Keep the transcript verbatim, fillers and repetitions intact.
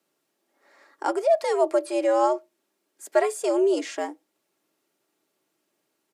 «А где ты его потерял?» – спросил Миша.